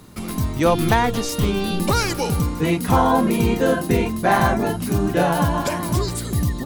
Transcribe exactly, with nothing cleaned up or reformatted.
Your Majesty, Bible. They call me the Big Barracuda.